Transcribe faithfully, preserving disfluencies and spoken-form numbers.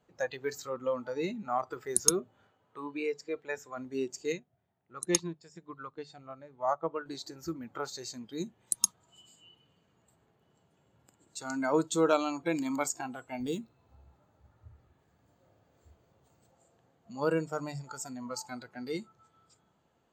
Thirty feets రోడ్లో ఉంటుంది, north face, two BHK plus one BHK. Location వచ్చేసి good లొకేషన్లో ఉంది, వాకబుల్ డిస్టెన్స్ మెట్రో స్టేషన్కి. చూడండి, హౌస్ చూడాలనుకుంటే నెంబర్స్ కాంటాక్ట్ అండి. మోర్ ఇన్ఫర్మేషన్ కోసం నెంబర్స్ కాంటాక్ట్ అండి.